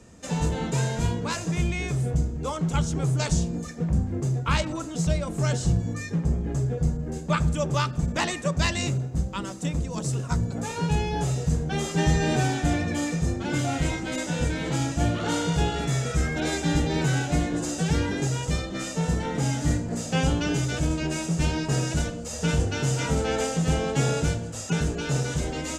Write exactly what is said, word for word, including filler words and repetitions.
Well, believe, don't touch me flesh. I wouldn't say you're fresh. Back to back, belly to belly, and I think you are slack.